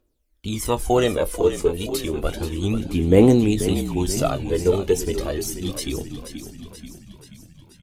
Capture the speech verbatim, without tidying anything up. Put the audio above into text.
Dies war vor dem Erfolg von Lithium-Batterien die mengenmäßig größte Anwendung des Metalls Lithium.